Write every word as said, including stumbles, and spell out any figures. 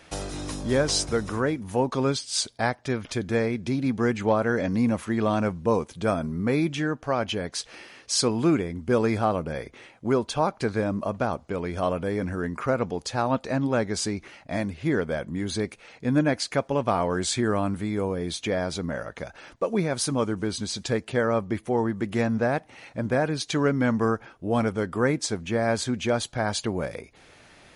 Yes, the great vocalists active today, Dee Dee Bridgewater and Nina Freelon, have both done major projects saluting Billie Holiday. We'll talk to them about Billie Holiday and her incredible talent and legacy and hear that music in the next couple of hours here on V O A's Jazz America. But we have some other business to take care of before we begin that, and that is to remember one of the greats of jazz who just passed away.